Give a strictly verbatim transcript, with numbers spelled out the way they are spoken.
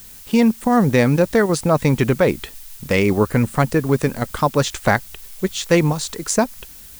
He informed them that there was nothing to debate. They were confronted with an accomplished fact which they must accept.